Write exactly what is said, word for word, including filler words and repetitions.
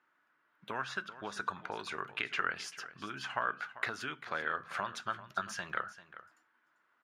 Dorsett was a composer, guitarist, blues harp, kazoo player, frontman and singer.